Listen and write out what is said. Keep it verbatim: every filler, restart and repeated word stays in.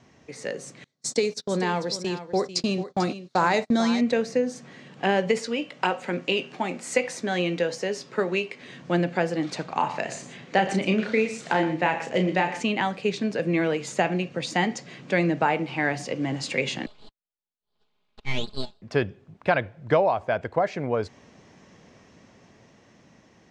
States will now receive fourteen point five million doses uh, this week, up from eight point six million doses per week when the president took office. That's an increase in, vac- in vaccine allocations of nearly seventy percent during the Biden-Harris administration. To kind of go off that, the question was,